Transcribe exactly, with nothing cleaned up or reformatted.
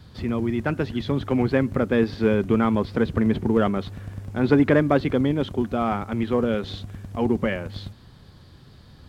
sinó vull dir tantes lliçons com us hem pretès donar amb els tres primers programes. Ens dedicarem bàsicament a escoltar emissores europees.